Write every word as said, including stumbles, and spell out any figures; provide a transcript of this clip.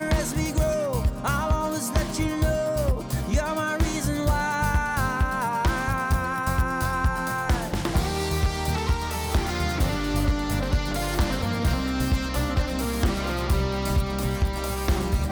As we grow, I'll always let you know you're my reason why.